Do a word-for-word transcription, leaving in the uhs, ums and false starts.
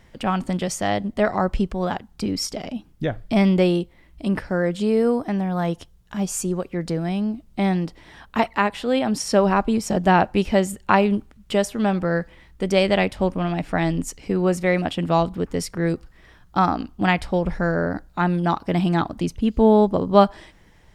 Jonathan just said, there are people that do stay. Yeah. And they encourage you and they're like, I see what you're doing. And I actually, I'm so happy you said that, because I just remember the day that I told one of my friends who was very much involved with this group, um, when I told her I'm not going to hang out with these people, blah, blah, blah.